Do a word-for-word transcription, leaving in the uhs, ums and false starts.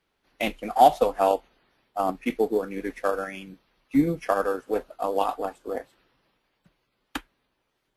and can also help um, people who are new to chartering do charters with a lot less risk.